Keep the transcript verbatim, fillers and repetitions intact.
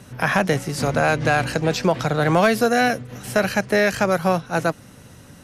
احد عزیزاده در خدمت شما قرار داریم. آقای زاده، سرخط خبرها از